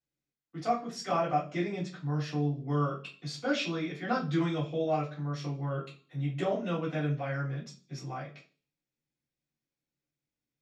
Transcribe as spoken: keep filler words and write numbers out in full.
We talked with Scott about getting into commercial work, especially if you're not doing a whole lot of commercial work and you don't know what that environment is like.